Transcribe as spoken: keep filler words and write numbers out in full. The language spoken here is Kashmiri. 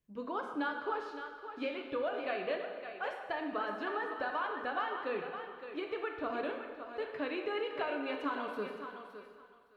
بگوس ناخوش ییٚلہِ ٹور گایڈن أسۍ تمہِ بازرٕ منٛز دوان دوان کٔڑۍ ییٚتہِ بہٕ ٹھٔہرُن تہٕ خریدٲری کرُن یژھان اوسُس۔